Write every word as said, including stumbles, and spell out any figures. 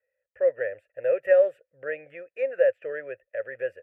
programs, and the hotels bring you into that story with every visit.